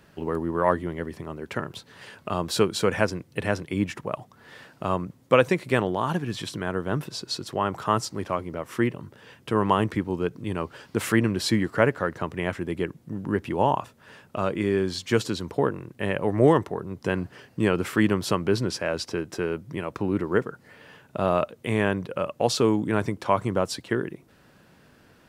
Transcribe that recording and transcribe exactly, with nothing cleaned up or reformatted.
where we were arguing everything on their terms. Um, so so it hasn't it hasn't aged well. Um, but I think, again, a lot of it is just a matter of emphasis. It's why I'm constantly talking about freedom, to remind people that, you know, the freedom to sue your credit card company after they get rip you off uh, is just as important uh, or more important than, you know, the freedom some business has to, to you know, pollute a river. Uh, and uh, also, you know, I think talking about security.